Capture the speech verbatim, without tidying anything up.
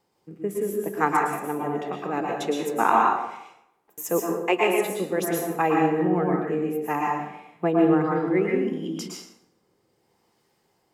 This is the context that I'm going to talk about it too as well. So I guess to oversimplify even more is that when you are hungry, you eat.